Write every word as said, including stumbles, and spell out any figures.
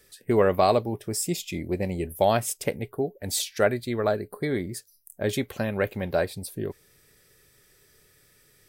who are available to assist you with any advice, technical and strategy related queries as you plan recommendations for your